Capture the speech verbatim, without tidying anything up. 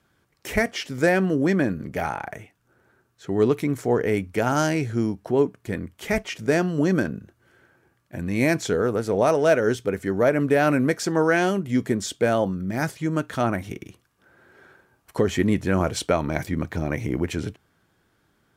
Catch them women guy. So we're looking for a guy who, quote, can catch them women. And the answer, there's a lot of letters, but if you write them down and mix them around, you can spell Matthew McConaughey. Of course, you need to know how to spell Matthew McConaughey, which is a